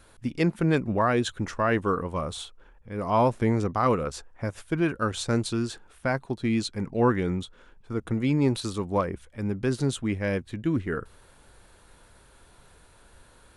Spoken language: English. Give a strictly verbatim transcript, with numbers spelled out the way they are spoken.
The infinite wise contriver of us, and all things about us, hath fitted our senses, faculties, and organs to the conveniences of life and the business we have to do here.